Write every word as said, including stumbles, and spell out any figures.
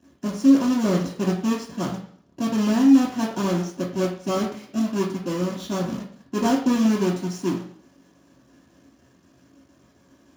and so I learnt for the first time that a man might have eyes that were dark and beautiful and shining, without being able to see.